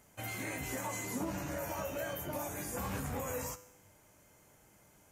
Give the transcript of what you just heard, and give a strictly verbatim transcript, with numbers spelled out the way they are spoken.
Can't count, my left pocket, something's what it's